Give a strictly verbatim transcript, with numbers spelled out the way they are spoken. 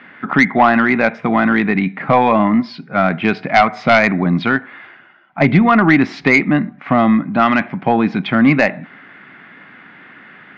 Creek Winery, that's the winery that he co-owns uh, just outside Windsor. I do want to read a statement from Dominic Fapoli's attorney that